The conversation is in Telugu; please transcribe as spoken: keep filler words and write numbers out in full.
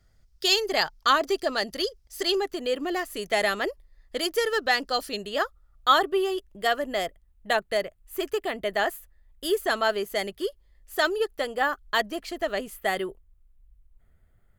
కేంద్ర ఆర్థిక మంత్రి శ్రీమతి Nirmala Sitharaman, reserve bank of India RBI governor doctor శితికంఠ Das ఈ సమావేశానికి సంయుక్తంగా అధ్యక్షత వహిస్తారు.